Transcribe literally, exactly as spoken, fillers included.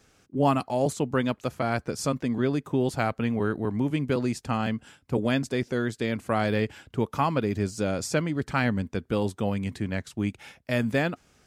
want to also bring up the fact that something really cool is happening. We're, we're moving Billy's time to Wednesday, Thursday, and Friday to accommodate his uh, semi-retirement that Bill's going into next week. And then